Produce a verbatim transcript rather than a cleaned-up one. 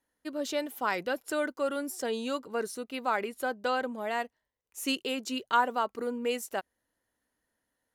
ते भशेन फायदो चड करून संयुग वर्सुकी वाडीचो दर म्हळ्यार सीएजीआर वापरून मेजतात.